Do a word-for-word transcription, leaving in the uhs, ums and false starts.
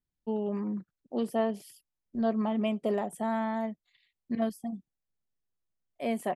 mm, usas normalmente la sal, no sé. Exacto.